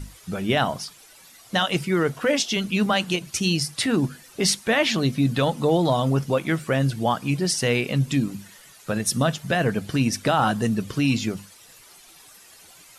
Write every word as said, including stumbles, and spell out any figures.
everybody else. Now, if you're a Christian, you might get teased too, especially if you don't go along with what your friends want you to say and do. But it's much better to please God than to please your